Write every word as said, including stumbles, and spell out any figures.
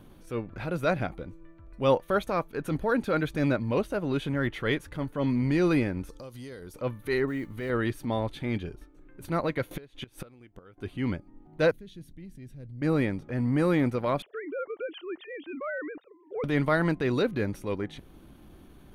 So how does that happen? Well, first off, it's important to understand that most evolutionary traits come from millions of years of very, very small changes. It's not like a fish just suddenly birthed a human. That fish's species had millions and millions of offspring that eventually changed environments, or the environment they lived in slowly changed.